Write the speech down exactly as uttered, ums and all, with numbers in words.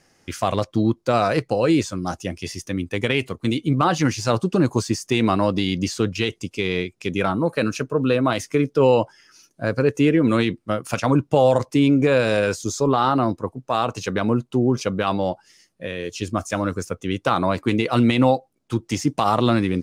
rifarla tutta, e poi sono nati anche i sistemi integrator, quindi immagino ci sarà tutto un ecosistema, no, di, di soggetti che, che diranno ok, non c'è problema, hai scritto eh, per Ethereum, noi eh, facciamo il porting eh, su Solana, non preoccuparti, abbiamo il tool, abbiamo, eh, ci smazziamo in questa attività, no? E quindi almeno tutti si parlano e diventa